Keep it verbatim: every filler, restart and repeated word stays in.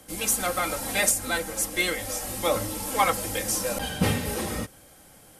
missing out on the best life experience. Well, one of the best.